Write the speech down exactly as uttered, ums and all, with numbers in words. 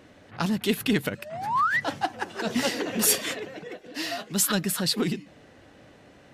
على كيف كيفك. بس بس ناقصها شوية